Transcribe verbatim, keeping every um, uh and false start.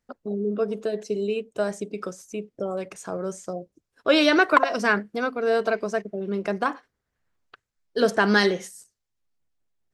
Con un poquito de chilito, así picosito, de que sabroso. Oye, ya me acordé, o sea, ya me acordé de otra cosa que también me encanta, los tamales.